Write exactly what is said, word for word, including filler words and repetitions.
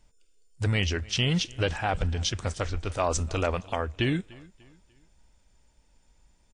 The major change that happened in Ship Constructor two thousand eleven R two